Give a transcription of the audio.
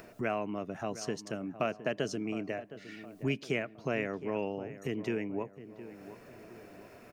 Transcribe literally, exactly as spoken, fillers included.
realm of a health system, but that doesn't mean that we can't play a role in doing what